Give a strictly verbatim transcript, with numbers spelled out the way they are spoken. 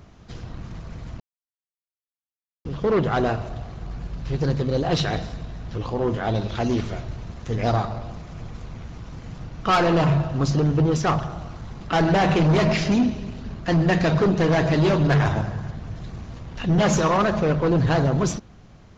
الخروج على فتنة من الأشعث في الخروج على الخليفة في العراق، قال له مسلم بن يسار، قال لكن يكفي أنك كنت ذاك اليوم معهم، الناس يرونك فيقولون هذا مسلم